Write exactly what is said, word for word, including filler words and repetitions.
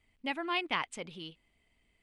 "Never mind that," said he.